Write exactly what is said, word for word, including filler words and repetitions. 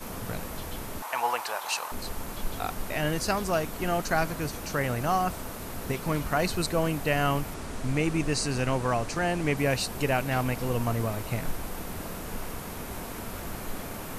Right. And we'll link to that in the show notes. Uh, and it sounds like, you know, traffic is trailing off. Bitcoin price was going down. Maybe this is an overall trend. Maybe I should get out now and make a little money while I can.